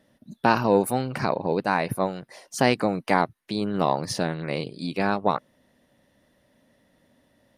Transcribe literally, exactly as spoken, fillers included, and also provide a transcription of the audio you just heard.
八號風球好大風，西貢甲邊朗上嚟，依家橫